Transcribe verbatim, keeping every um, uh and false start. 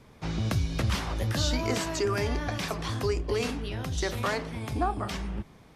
She is doing a completely different number.